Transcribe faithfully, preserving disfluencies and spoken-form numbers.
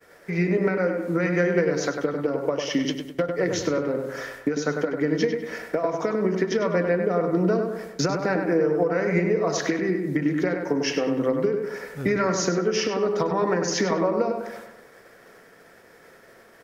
Yeni Meryem'le yasaklar da başlayacak, ekstra da yasaklar gelecek. E, Afgan mülteci haberlerinin ardından zaten e, oraya yeni askeri birlikler konuşlandırıldı. Evet. İran sınırı şu anda tamamen SİHA'larla